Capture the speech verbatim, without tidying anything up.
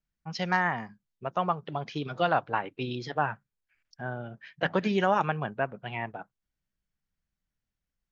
ใช่ไหมมันต้องบางบางทีมันก็แบบหลายปีใช่ป่ะเออแต่ก็ดีแล้วอ่ะมันเหมือนแบบแบบงานแบบ